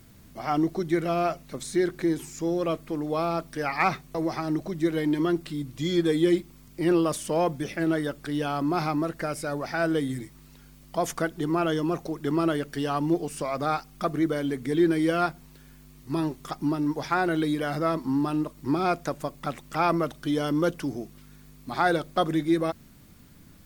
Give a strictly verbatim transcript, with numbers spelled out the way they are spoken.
waxaanu ku jiraa tafsiirkii suuratul waaqica waxaanu ku jiray nimankii diidayay in la soo bixinayo qiyaamaha markaasaa waxaa la yidhi qofka dhimanayo markuu dhimanayo qiyaamo u socdaa qabri baa la gelinayaa man man waxaana la yidhaahdaa man maata faqad qaamat qiyaamatuhu maxaa la qabrigiiba